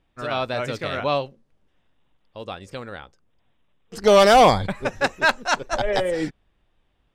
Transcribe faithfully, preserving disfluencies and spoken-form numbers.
So, oh, that's oh, okay. Well, hold on. He's coming around. What's going on? Hey.